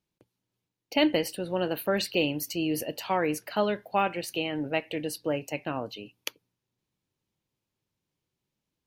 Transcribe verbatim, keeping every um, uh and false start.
Tempest was one of the first games to use Atari's Color Quadrascan vector display technology.